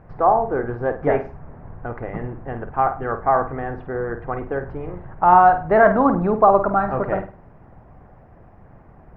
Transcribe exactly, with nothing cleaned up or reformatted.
installed, or does that take? Yes. Okay, and and the power, there are power commands for twenty thirteen? Uh, there are no new power commands okay. for